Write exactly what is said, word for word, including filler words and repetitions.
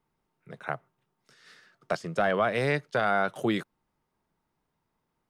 นะครับตัดสินใจว่าเอ๊ะจะคุย